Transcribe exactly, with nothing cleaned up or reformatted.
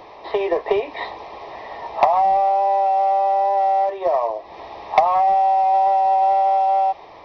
See the peaks? Audio.